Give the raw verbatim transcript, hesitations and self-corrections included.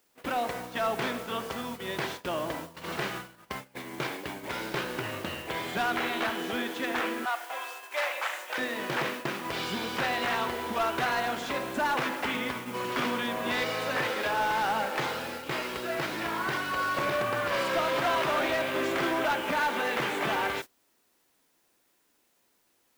Wprost chciałbym zrozumieć to. Zamieniam życie na pustkę i sny. Złudzenia układają się w cały film, w którym nie chcę grać. Skąd obojętność, która każe mi stać?